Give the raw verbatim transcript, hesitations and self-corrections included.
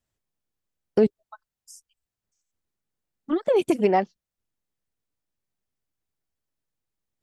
Uy, ¿no te viste el final?